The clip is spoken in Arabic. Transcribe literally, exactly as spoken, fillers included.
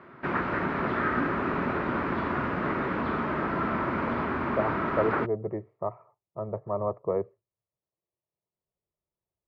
صح، خليفة إدريس، صح، عندك معلومات كويسة.